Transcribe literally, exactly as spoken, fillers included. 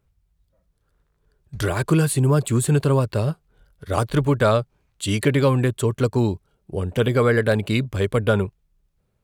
Dracula cinema చూసిన తర్వాత రాత్రిపూట చీకటిగా ఉండే చోట్లకు ఒంటరిగా వెళ్ళడానికి భయపడ్డాను.